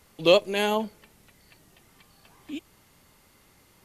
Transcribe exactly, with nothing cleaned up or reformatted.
up now.